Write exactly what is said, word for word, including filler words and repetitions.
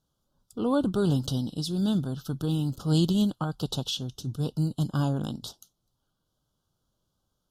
Lord Burlington is remembered for bringing Palladian architecture to Britain and Ireland.